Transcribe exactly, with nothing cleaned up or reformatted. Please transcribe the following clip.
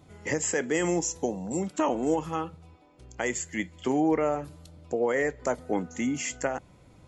recebemos com muita honra a escritora, poeta, contista